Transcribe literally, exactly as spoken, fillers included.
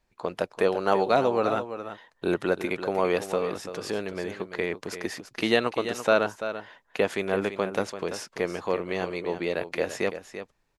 Contacté a un abogado, ¿verdad? Le platiqué cómo había estado la situación y me dijo que pues que, sí- que ya no contestara, que a final de cuentas pues que mejor mi amigo viera qué hacía